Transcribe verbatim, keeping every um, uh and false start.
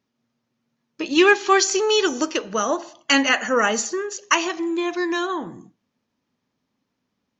But you are forcing me to look at wealth and at horizons I have never known.